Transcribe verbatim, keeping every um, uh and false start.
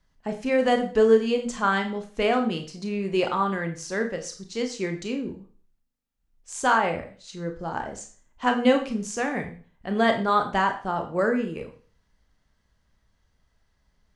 I fear that ability and time will fail me to do the honor and service which is your due." "Sire," she replies, "have no concern, and let not that thought worry you."